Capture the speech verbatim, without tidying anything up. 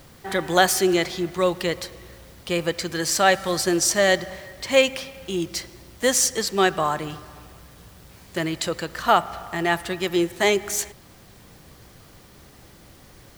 After blessing it, he broke it, gave it to the disciples, and said, "Take, eat, this is my body." Then he took a cup, and after giving thanks,